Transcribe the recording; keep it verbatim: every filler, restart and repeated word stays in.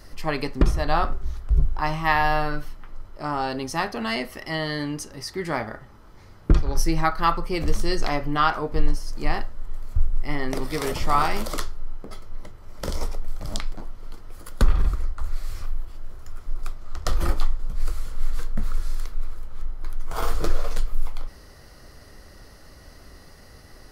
try to get them set up. I have uh, an X-Acto knife and a screwdriver. So we'll see how complicated this is. I have not opened this yet, and we'll give it a try.